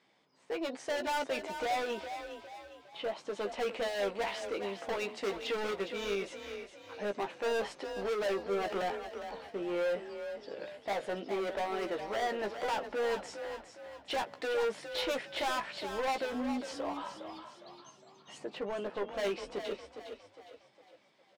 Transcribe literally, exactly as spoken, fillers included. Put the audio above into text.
Singing So Loudly today, just as I take a resting point to enjoy the views. I heard my first willow warbler of the year. There's a pheasant nearby, there's wren, there's blackbirds, jackdaws, chiffchaffs, robins. Oh, such a wonderful place to just